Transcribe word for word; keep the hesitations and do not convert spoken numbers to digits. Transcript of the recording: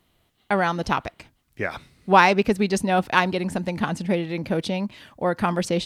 around the topic. Yeah. Why? Because we just know if I'm getting something concentrated in coaching or a conversation